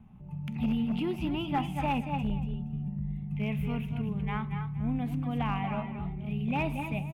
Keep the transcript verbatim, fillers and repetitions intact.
rinchiusi nei cassetti. Per fortuna uno scolaro rilesse